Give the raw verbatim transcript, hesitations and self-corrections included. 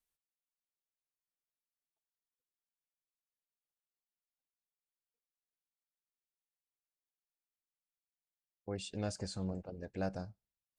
Uy, no es que es un montón de plata.